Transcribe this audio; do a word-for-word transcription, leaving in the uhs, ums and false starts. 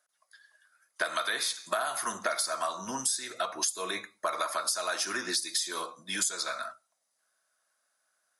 Tanmateix, va enfrontar-se amb el nunci apostòlic per defensar la jurisdicció diocesana.